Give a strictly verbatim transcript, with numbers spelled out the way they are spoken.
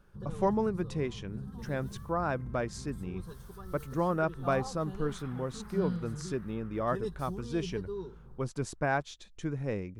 A formal invitation, transcribed by Sidney, but drawn up by some person more skilled than Sidney in the art of composition, was dispatched to The Hague.